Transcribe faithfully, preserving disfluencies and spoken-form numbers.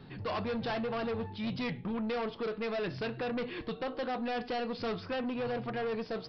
तो अभी हम चाहने वाले वो चीजें ढूंढने और उसको रखने वाले सर्कल में। तो तब तक आपने यार चैनल को सब्सक्राइब नहीं किया, अगर फटाफट सब्सक्राइब